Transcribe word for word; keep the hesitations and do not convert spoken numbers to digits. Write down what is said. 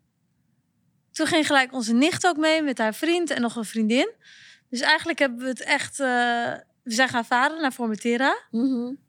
Toen ging gelijk onze nicht ook mee met haar vriend en nog een vriendin. Dus eigenlijk hebben we het echt... Uh, we zijn gaan varen naar Formentera. Mm-hmm.